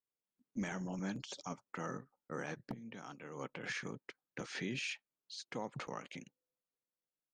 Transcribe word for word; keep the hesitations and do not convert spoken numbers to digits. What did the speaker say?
Mere moments after wrapping the underwater chute, the fish stopped working.